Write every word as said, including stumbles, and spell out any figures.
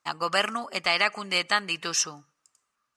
gobernu eta erakundeetan dituzu.